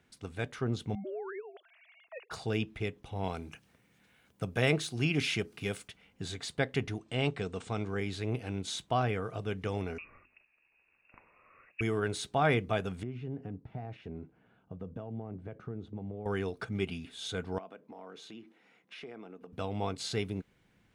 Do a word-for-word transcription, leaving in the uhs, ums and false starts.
It's the Veterans Memorial Clay Pit Pond. The bank's leadership gift is expected to anchor the fundraising and inspire other donors. We were inspired by the vision and passion of the Belmont Veterans Memorial Committee, said Robert Morrissey, chairman of the Belmont Savings